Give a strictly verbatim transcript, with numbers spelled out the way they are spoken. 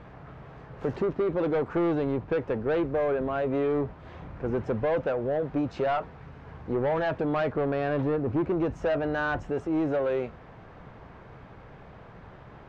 For two people to go cruising, you've picked a great boat in my view, because it's a boat that won't beat you up. You won't have to micromanage it. If you can get seven knots this easily,